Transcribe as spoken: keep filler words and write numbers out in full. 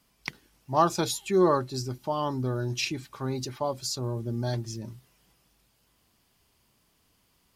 Martha Stewart is the founder and chief creative officer of the magazine.